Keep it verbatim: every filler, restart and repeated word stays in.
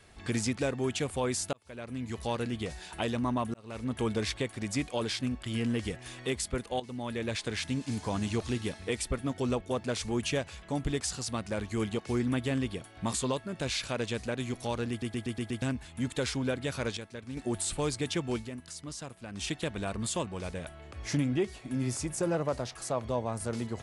Kreditlar bo'yicha foiz stavkalarining yuqoriligi, aylanma mablag'larni to'ldirishga kredit olishning qiyinligi, eksport oldi moliyalashtirishning imkoni yo'qligi, eksportni qo'llab-quvvatlash bo'yicha kompleks xizmatlar yo'lga qo'yilmaganligi, mahsulotni tashish xarajatlari yuqoriligidan yuk tashuvlarga xarajatlarning o'ttiz foiz gacha bo'lgan qismi sarflanishi kabilar misol bo'ladi. Shuningdek, investitsiyalar va tashqi savdo vazirligi